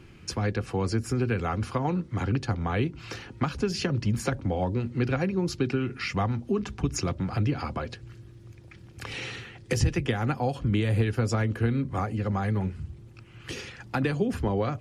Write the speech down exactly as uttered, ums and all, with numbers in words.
Zweite Vorsitzende der Landfrauen, Marita May, machte sich am Dienstagmorgen mit Reinigungsmittel, Schwamm und Putzlappen an die Arbeit. Es hätte gerne auch mehr Helfer sein können, war ihre Meinung. An der Hofmauer